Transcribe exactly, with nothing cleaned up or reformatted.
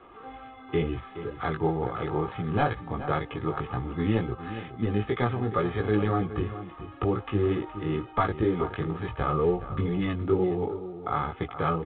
es algo, algo similar, contar qué es lo que estamos viviendo. Y en este caso me parece relevante porque eh, parte de lo que hemos estado viviendo ha afectado